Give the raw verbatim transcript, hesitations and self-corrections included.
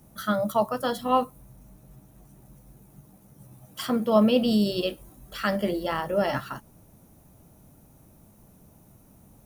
ครั้งเขาก็จะชอบทำตัวไม่ดีทางกริยาด้วยอะค่ะ